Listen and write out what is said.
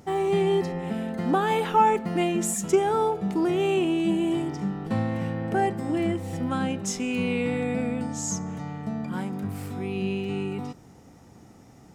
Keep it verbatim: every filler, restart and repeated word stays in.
My heart may still bleed, but with my tears